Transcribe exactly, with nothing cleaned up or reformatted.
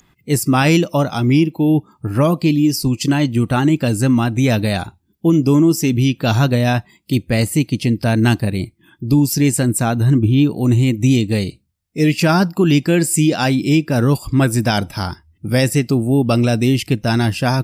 इस्माइल और अमीर को रॉ के लिए सूचनाएं जुटाने का जिम्मा दिया गया। उन दोनों से भी कहा गया कि पैसे की चिंता न करें। दूसरे संसाधन भी उन्हें दिए गए। इरशाद को लेकर सी आई ए का रुख मजेदार था। वैसे तो वो बांग्लादेश के तानाशाह